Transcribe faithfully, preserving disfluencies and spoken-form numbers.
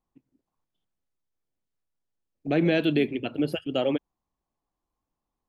भाई मैं तो देख नहीं पाता, मैं सच बता रहा हूँ।